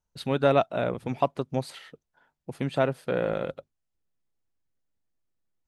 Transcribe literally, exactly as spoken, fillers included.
اسمه ايه ده، لا، آه، في محطة مصر، وفي مش عارف، آه،